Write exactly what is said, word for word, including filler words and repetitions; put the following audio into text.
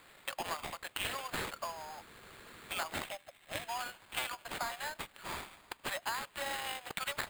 או מערכות הגיוס, או מערכות פרול, כאילו בפייננס, ועד נתונים